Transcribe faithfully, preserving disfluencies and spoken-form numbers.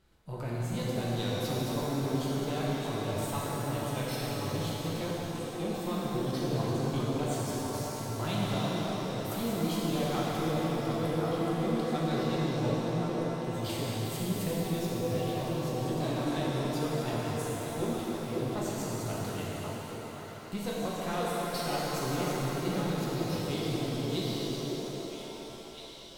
Organisiert werden die Aktionswochen in Nürnberg von der Fach- und Netzwerkstelle Lichtblicke und von Hochschulhausen gegen Rassismus. Gemeinsam mit vielen Lichtenberger Akteurinnen und Akteuren und engagierten Gruppen, die sich für ein vielfältiges und weltoffenes Miteinander in Nürnberg einsetzen und gegen Rassismus antreten. Dieser Podcast startet zunächst mit inhaltlichen Gesprächen, die ich